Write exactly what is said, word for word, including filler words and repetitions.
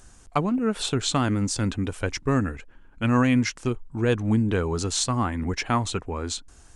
I wonder if Sir Simon sent him to fetch Bernard, and arranged the Red Window as a sign which house it was.